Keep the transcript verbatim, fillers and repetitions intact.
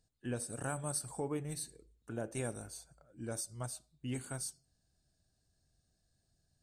Las ramas jóvenes plateadas, las más viejas